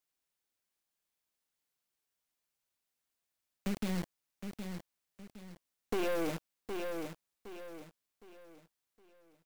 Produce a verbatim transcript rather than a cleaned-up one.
Sí, obvio. Sí, obvio. Sí, obvio. Sí, obvio. Sí, obvio.